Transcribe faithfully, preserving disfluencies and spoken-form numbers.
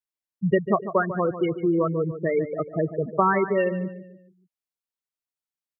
the top foreign policy issue on Wednesday of President Biden.